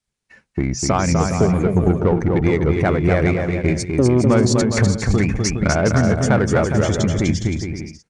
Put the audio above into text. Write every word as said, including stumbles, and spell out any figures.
The signing of former Liverpool goalkeeper Diego Cavalieri is almost complete. Uh, over in the Telegraph, interesting piece.